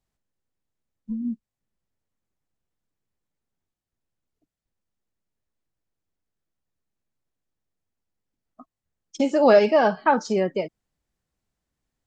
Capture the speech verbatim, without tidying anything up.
嗯其实我有一个好奇的点，